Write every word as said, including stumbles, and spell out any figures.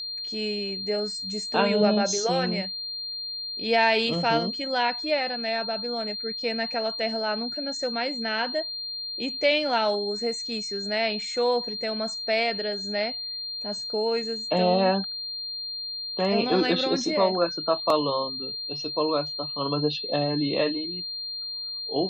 que Deus destruiu a Ah, sim. Babilônia. E aí falam Uhum. que lá que era, né, a Babilônia, porque naquela terra lá nunca nasceu mais nada. E tem lá os resquícios, né? Enxofre, tem umas pedras, né? Das coisas. Então, É, eu tem. não Eu, eu, lembro eu onde sei qual é. lugar você tá falando. Eu sei qual lugar você tá falando, mas acho que é ali, é ali. Ou